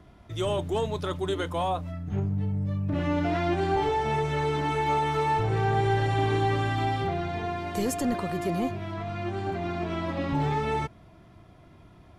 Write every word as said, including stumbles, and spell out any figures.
ಇದೆಯೋ ಗೋಮೂತ್ರ ಕುಡಿಬೇಕೋ? ದೇವಸ್ಥಾನಕ್ಕೆ ಹೋಗಿದ್ದೀನಿ.